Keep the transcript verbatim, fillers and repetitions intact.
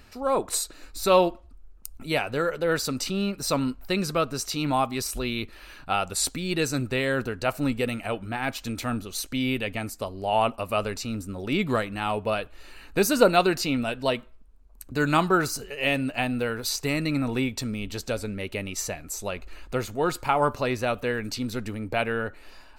strokes. So yeah, there there are some team some things about this team. Obviously, uh, the speed isn't there. They're definitely getting outmatched in terms of speed against a lot of other teams in the league right now. But this is another team that, like, their numbers and and their standing in the league to me just doesn't make any sense. Like, there's worse power plays out there and teams are doing better.